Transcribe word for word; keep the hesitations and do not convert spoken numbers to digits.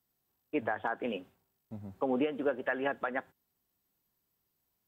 kita saat ini. Kemudian juga kita lihat banyak